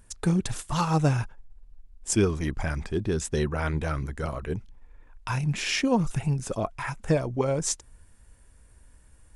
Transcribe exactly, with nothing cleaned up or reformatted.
"Go to father," Sylvie panted as they ran down the garden. "I'm sure things are at their worst."